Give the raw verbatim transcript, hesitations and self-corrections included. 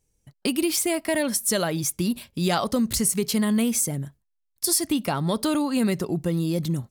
I když si je Karel zcela jistý, já o tom přesvědčena nejsem. Co se týká motoru, je mi to úplně jedno.